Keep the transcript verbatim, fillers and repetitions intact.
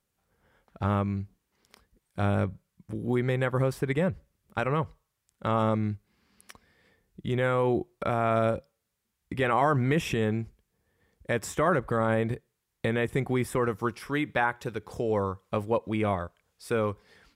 um, uh, we may never host it again. I don't know. Um, you know, uh, again, our mission at Startup Grind, and I think we sort of retreat back to the core of what we are. So